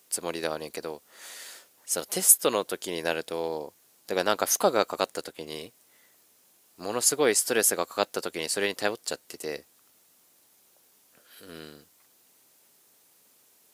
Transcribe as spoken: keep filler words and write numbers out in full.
つもりではあるんやけど、そのテストの時になると、だからなんか負荷がかかった時に、ものすごいストレスがかかった時にそれに頼っちゃってて、うん